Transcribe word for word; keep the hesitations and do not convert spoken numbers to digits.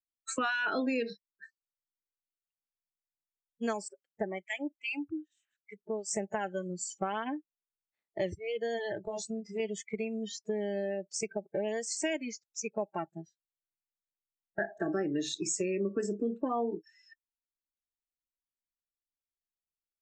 sofá a ler. Não, também tenho tempos que estou sentada no sofá a ver, uh, gosto muito de ver os crimes de psicopatas, as séries de psicopatas. Está ah, bem, mas isso é uma coisa pontual.